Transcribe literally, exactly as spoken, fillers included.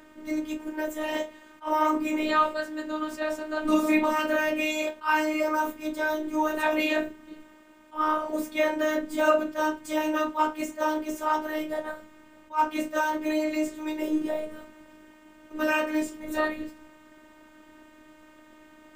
दिल की खुन्नस है, आवाम की नहीं आपस में दोनों सियासतदान। दूसरी बात रह गई आई एम एफ की जंग जो है उसके अंदर जब तक चाइना पाकिस्तान के साथ रहेगा ना, पाकिस्तान ग्रीन लिस्ट में नहीं जाएगा, ब्लैक लिस्ट में जाएगा।